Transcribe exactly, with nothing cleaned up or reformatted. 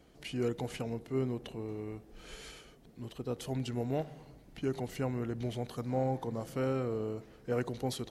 Puis elle confirme un peu notre, notre état de forme du moment. Puis elle confirme les bons entraînements qu'on a fait euh, et récompense le